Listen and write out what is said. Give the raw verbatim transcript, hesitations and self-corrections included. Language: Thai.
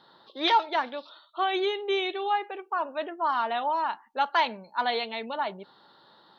เยี่ยม อยากดู เฮ้ย ยินดีด้วย เป็นฝั่งเป็นฝาแล้วอะ แล้วแต่งอะไรยังไงเมื่อไหร่นิ